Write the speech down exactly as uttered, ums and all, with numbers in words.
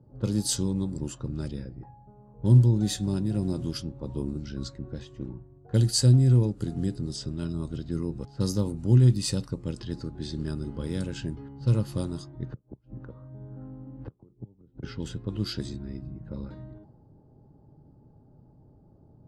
в традиционном русском наряде. Он был весьма неравнодушен к подобным женским костюмам. Коллекционировал предметы национального гардероба, создав более десятка портретов безымянных боярышень в сарафанах и кокошниках. Такой образ пришелся по душе Зинаиде Николаевне.